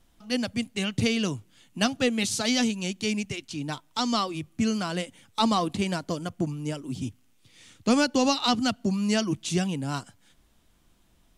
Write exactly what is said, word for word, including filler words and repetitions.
đến là pin tel thei lo nang pe Messiah hi ngei ke ni te china amau i pil na le amau the na to na pum nia lu hi to ma to ba ap na pum nia lu chiang ina